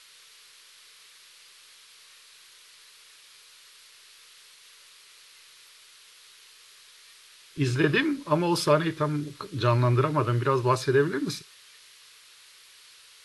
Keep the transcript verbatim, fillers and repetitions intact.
İzledim ama o sahneyi tam canlandıramadım. Biraz bahsedebilir misin?